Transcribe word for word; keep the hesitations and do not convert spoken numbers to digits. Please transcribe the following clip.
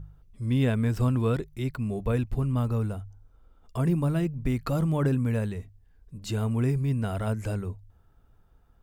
मी ॲमेझॉनवर एक mobile phone मागवला आणि मला एक बेकार मॉडेल मिळाले, ज्यामुळे मी नाराज झालो.